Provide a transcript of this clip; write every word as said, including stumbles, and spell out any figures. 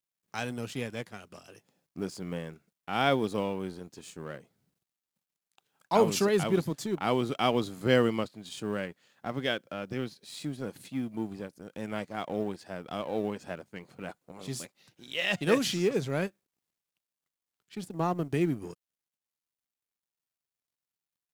I didn't know she had that kind of body. Listen, man, I was always into Sheree. Oh, Sheree's beautiful was, too. I was I was very much into Sheree. I forgot uh, there was she was in a few movies after, and like I always had I always had a thing for that woman. She's like, yeah, you know who she is, right? She's the mom and Baby Boy.